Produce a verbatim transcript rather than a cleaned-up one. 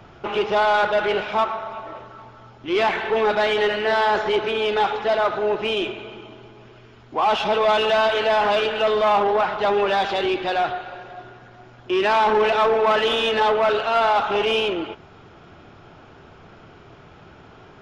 الكتاب بالحق ليحكم بين الناس فيما اختلفوا فيه، وأشهد أن لا إله إلا الله وحده لا شريك له، إله الأولين والآخرين